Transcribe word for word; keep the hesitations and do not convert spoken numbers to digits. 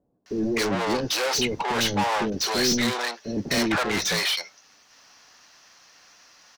It will just correspond to a scaling and permutation.